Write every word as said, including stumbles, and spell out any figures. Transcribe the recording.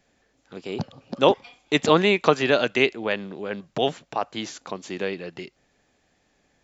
Okay. Nope. It's only considered a date when when both parties consider it a date.